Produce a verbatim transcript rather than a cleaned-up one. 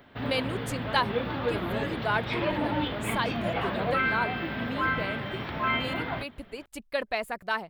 ਮੈਨੂੰ ਚਿੰਤਾ ਹੈ ਕੀ ਵ੍ਹੀਲ ਗਾਰਡ ਟੁੱਟਣ ਜਾਂ ਸਾਈਕਲ ਖਰੀਦਣ ਨਾਲ ਮੀਂਹ ਪੈਣ 'ਤੇ ਮੇਰੀ ਪਿੱਠ 'ਤੇ ਚਿੱਕੜ ਪੈ ਸਕਦਾ ਹੈ।